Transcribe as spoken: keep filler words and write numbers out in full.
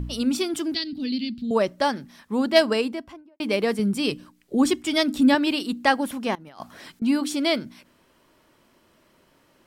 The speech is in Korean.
임신 중단 권리를 보호했던 로데 웨이드 판결이 내려진 지 오십 주년 기념일이 있다고 소개하며 뉴욕시는